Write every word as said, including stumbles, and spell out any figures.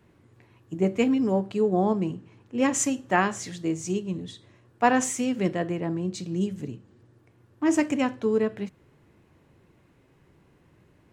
e determinou que o homem lhe aceitasse os desígnios para ser verdadeiramente livre. Mas a criatura preferiu